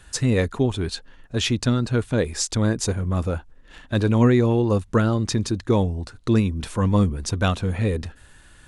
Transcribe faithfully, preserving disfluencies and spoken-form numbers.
Tear caught it as she turned her face to answer her mother, and an aureole of brown-tinted gold gleamed for a moment about her head.